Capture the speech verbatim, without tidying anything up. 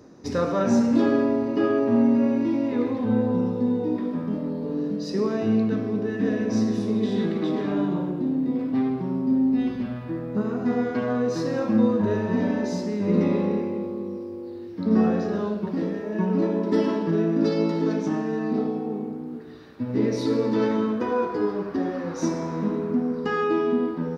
Está vazio, se eu ainda pudesse fingir que te amo. Ai, se eu pudesse, mas não quero, não devo fazer, isso não acontece.